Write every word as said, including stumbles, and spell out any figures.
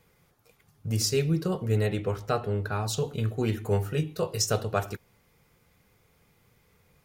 Di seguito viene riportato un caso in cui il conflitto è stato particolarmente